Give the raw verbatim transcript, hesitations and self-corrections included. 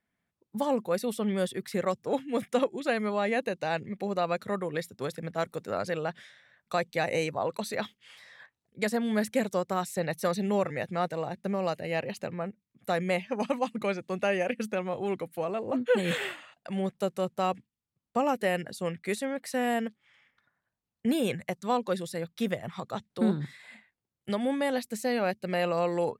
Valkoisuus on myös yksi rotu, mutta usein me vaan jätetään, me puhutaan vaikka rodullistetuista, me tarkoitetaan sillä kaikkia ei-valkoisia. Ja se mun mielestä kertoo taas sen, että se on se normi, että me ajatellaan, että me ollaan tämän järjestelmän, tai me, vaan valkoiset on tämän järjestelmän ulkopuolella. Niin. Mutta tota, palaten sun kysymykseen, niin, että valkoisuus ei ole kiveen hakattu. Mm. No mun mielestä se jo, että meillä on ollut